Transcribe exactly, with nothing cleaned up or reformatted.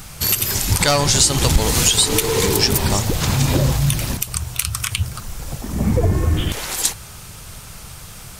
Kámo, že jsem to položil, že jsem to položil, kámo.